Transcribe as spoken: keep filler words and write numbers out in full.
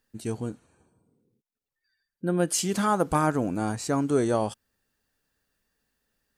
结婚。那么其他的八种呢，相对要